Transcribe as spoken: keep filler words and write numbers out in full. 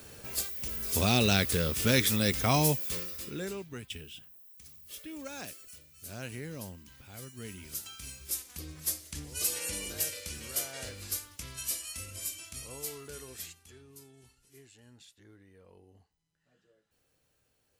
Well, I like to affectionately call Little Britches. Stu Wright, right here on Pirate Radio. Oh, that's right. Oh, little Stu is in studio.